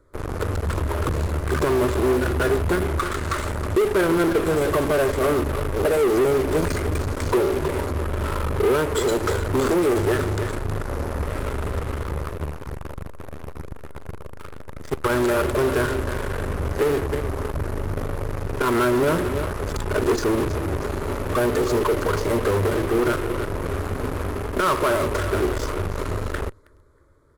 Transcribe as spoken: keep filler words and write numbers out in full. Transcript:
Estamos en una carita y para una pequeña comparación brevemente con Ratchet de ella, se pueden dar cuenta del tamaño de su cuarenta y cinco por ciento de altura, no cuarenta por ciento.